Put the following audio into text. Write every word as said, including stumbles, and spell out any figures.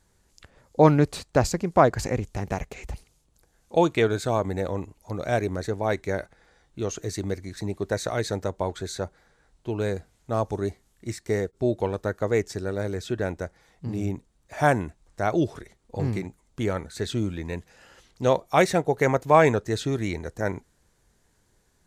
on nyt tässäkin paikassa erittäin tärkeitä. Oikeuden saaminen on, on äärimmäisen vaikea, jos esimerkiksi niin kuin tässä Aisan tapauksessa tulee naapuri, iskee puukolla tai veitsellä lähelle sydäntä, mm. niin hän, tämä uhri, onkin mm. pian se syyllinen. No Aisan kokemat vainot ja syrjinnät hän